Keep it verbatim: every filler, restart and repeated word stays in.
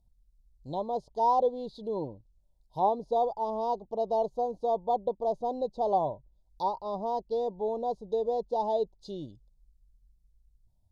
नमस्कार विष्णु, हम सब अहाँक प्रदर्शन सँ बड्ड प्रसन्न छलहुँ आ अहाँकेँ बोनस देबय चाहैत छी।